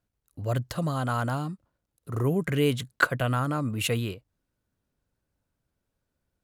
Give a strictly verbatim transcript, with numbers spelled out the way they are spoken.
वर्धमानानां road rage घटनानां विषये